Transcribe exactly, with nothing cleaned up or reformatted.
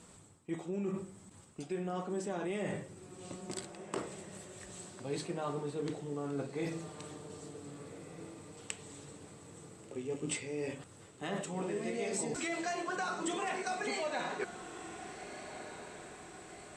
ये खून तेरे नाक में से आ रहे हैं भाई, इसके नाक में से भी खून आने लग गए भैया। कुछ है हैं? छोड़ देते हैं इसको, गेम का नहीं पता, चुप रह, चुप हो जा।